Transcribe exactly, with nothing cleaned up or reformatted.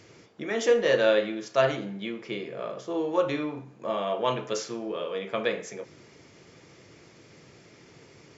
You mentioned that uh, you studied in U K. Uh, so what do you uh, want to pursue uh, when you come back in Singapore?